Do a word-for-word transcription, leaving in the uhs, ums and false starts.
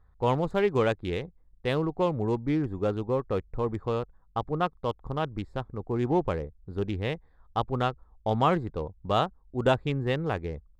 কৰ্মচাৰীগৰাকীয়ে তেওঁলোকৰ মুৰব্বীৰ যোগাযোগৰ তথ্যৰ বিষয়ত আপোনাক তৎক্ষণাত বিশ্বাস নকৰিবও পাৰে যদিহে আপোনাক অমাৰ্জিত বা উদাসীন যেন লাগে।